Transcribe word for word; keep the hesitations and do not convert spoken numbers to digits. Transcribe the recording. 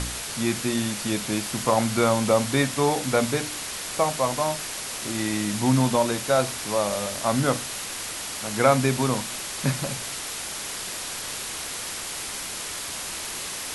qui était, qui était sous forme d'un, d'un béton, d'un béton, pardon, et Bruno dans les cases, tu vois, un mur, un grande Bruno.